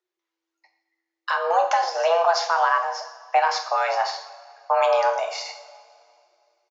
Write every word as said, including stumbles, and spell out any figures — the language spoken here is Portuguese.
Há muitas línguas faladas pelas coisas, o menino disse.